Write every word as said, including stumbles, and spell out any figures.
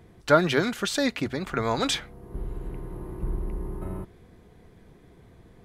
dungeon for safekeeping for the moment.